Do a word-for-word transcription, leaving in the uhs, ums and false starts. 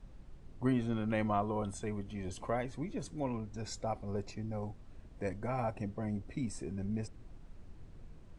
Greetings in the name of our Lord and Savior Jesus Christ. We just want to just stop and let you know that God can bring peace in the midst